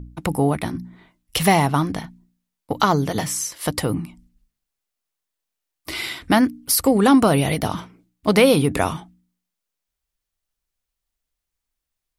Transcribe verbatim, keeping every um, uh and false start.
på gården, kvävande och alldeles för tung. Men skolan börjar idag och det är ju bra.